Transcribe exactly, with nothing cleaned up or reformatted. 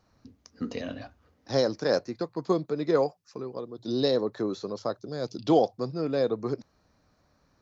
noterade jag. Helt rätt. Gick dock på pumpen igår. Förlorade mot Leverkusen och faktum är att Dortmund nu leder